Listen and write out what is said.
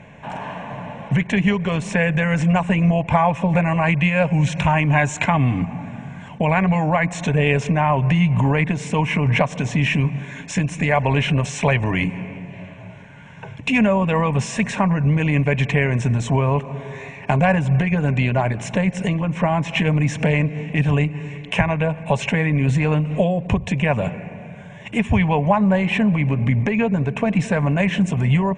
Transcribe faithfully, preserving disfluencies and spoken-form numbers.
Victor Hugo said, "There is nothing more powerful than an idea whose time has come." Well, animal rights today is now the greatest social justice issue since the abolition of slavery. Do you know there are over six hundred million vegetarians in this world? And that is bigger than the United States, England, France, Germany, Spain, Italy, Canada, Australia, New Zealand, all put together. If we were one nation, we would be bigger than the twenty-seven nations of the Europe